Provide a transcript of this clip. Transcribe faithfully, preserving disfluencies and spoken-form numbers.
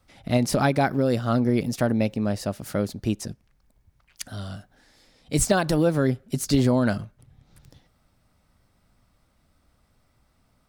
And so I got really hungry and started making myself a frozen pizza. Uh, it's not delivery, it's DiGiorno.